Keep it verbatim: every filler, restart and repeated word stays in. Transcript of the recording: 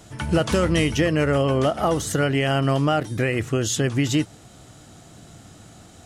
L'Attorney General australiano Mark Dreyfus visita